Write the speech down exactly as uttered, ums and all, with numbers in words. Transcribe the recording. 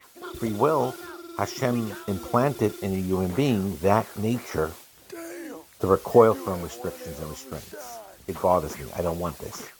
Free will, Hashem implanted in a human being that nature to recoil from restrictions and restraints. It bothers me. I don't want this.